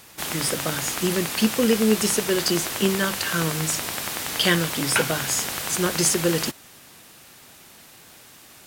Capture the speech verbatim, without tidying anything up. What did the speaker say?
use the bus. Even people living with disabilities in our towns cannot use the bus. It's not disability.